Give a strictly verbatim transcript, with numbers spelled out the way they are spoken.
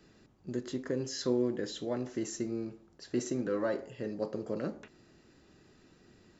the chicken so there's one facing facing the right hand bottom corner